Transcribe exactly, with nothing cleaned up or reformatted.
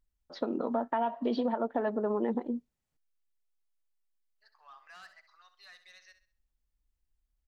পছন্দ বা কারা বেশি ভালো খেলে বলে মনে হয়? দেখো আমরা এখনো অব্দি আইপিএল এ যে